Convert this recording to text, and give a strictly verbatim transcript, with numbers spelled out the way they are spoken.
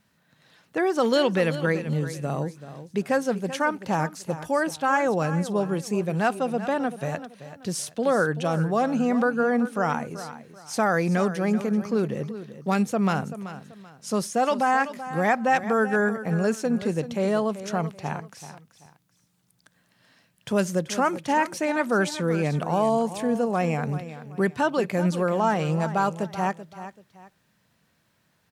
There is a little bit of great news, though. Because of the Trump tax, the poorest Iowans will receive enough of a benefit to splurge on one hamburger and fries. Sorry, no drink included, once a month. So settle back, grab that burger, and listen to the tale of Trump tax. 'Twas the Trump tax anniversary, and all through the land, Republicans were lying about the tax.